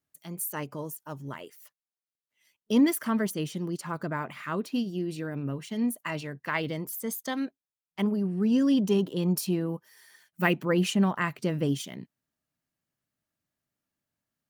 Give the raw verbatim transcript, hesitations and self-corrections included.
and cycles of life. In this conversation, we talk about how to use your emotions as your guidance system, and we really dig into vibrational activation.